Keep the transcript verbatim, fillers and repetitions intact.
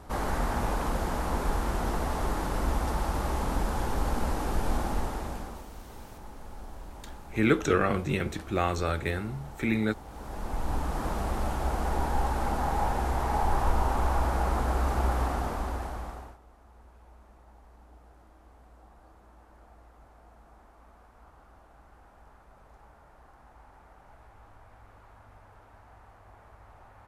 He looked around the empty plaza again, feeling that